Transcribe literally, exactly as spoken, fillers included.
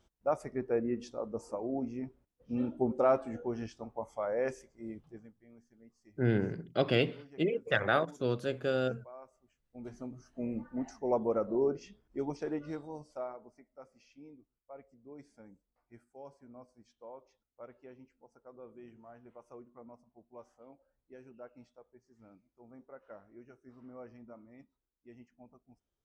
da Secretaria de Estado da Saúde, um contrato de cogestão com a FAES, que desempenha um excelente serviço.嗯 ，OK， 因为讲到说这个， conversamos com muitos colaboradores. Eu gostaria de reforçar, você que está assistindo, para que doe sangue, reforce os nossos estoques, para que a gente possa cada vez mais levar saúde para a nossa população e ajudar quem está precisando. Então vem para cá, eu já fiz o meu agendamento e a gente conta com